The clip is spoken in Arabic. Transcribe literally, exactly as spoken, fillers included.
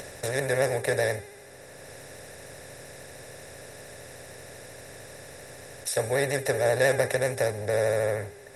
عايزين دماغهم كده يعني. السبوي دي بتبقى لعبة كده انت ب...